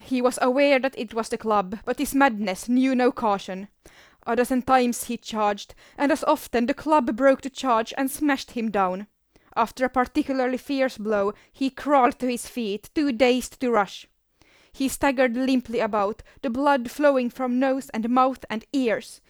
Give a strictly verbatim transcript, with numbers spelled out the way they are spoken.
He was aware that it was the club, but his madness knew no caution. A dozen times he charged, and as often the club broke the charge and smashed him down. After a particularly fierce blow, he crawled to his feet, too dazed to rush. He staggered limply about, the blood flowing from nose and mouth and ears.